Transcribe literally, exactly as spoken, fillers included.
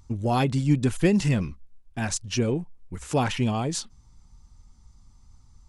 "Why do you defend him?" asked Joe, with flashing eyes.